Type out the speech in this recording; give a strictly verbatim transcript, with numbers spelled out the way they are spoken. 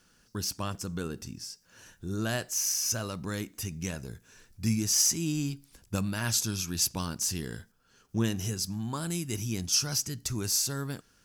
responsibilities. Let's celebrate together. Do you see the master's response here? When his money that he entrusted to his servant